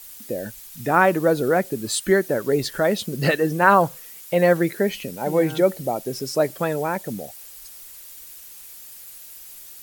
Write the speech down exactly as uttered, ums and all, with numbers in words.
there, died, resurrected, the Spirit that raised Christ from the dead is now in every Christian. I've yeah. always joked about this. It's like playing whack-a-mole.